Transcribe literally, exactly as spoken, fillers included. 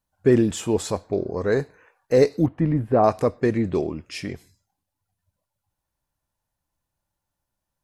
per il suo sapore, è utilizzata per i dolci.